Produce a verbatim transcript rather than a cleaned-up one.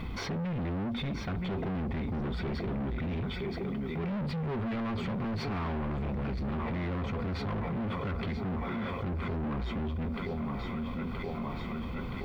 Semelhante a que eu comentei com vocês, que é o meu cliente, eu não desenvolvi ela só para essa aula, na verdade, não criei ela só para essa aula, para não ficar aqui com, com informações, com informações, com informações, com informações.